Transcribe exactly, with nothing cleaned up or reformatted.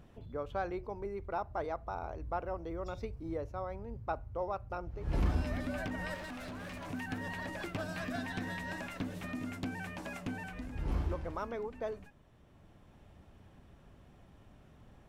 Yo salí con mi disfraz para allá, para el barrio donde yo nací, y esa vaina impactó bastante. Lo que más me gusta es el